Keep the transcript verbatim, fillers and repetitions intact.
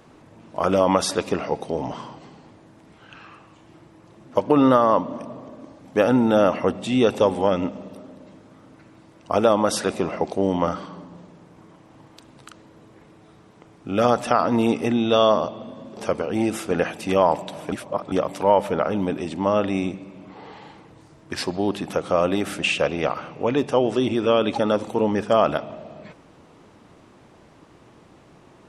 على مسلك الحكومة. فقلنا بأن حجية الظن على مسلك الحكومة لا تعني إلا تبعيض في الاحتياط في أطراف العلم الإجمالي بثبوت تكاليف في الشريعة. ولتوضيح ذلك نذكر مثالا.